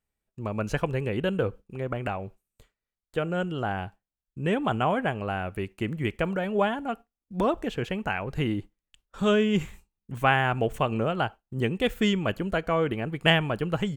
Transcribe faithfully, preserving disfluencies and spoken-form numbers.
mà mình sẽ không thể nghĩ đến được ngay ban đầu. Cho nên là nếu mà nói rằng là việc kiểm duyệt cấm đoán quá nó bóp cái sự sáng tạo thì hơi... Và một phần nữa là những cái phim mà chúng ta coi điện ảnh Việt Nam mà chúng ta thấy